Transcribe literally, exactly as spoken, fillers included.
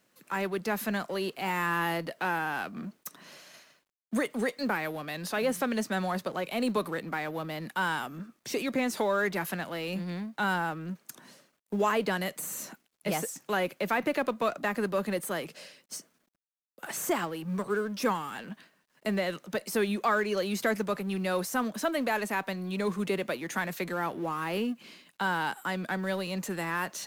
I would definitely add um, writ- written by a woman. So I guess feminist memoirs, but like any book written by a woman. Um, Shit Your Pants Horror, definitely. Mm-hmm. Um, Why Dunnits. Yes. Like if I pick up a book, back of the book and it's like Sally murdered John. And then, but so you already like you start the book and you know some something bad has happened. You know who did it, but you're trying to figure out why. Uh, I'm I'm really into that.